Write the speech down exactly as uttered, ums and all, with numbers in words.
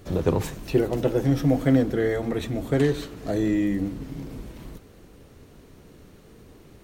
Date once. Si la contratación es homogénea entre hombres y mujeres, hay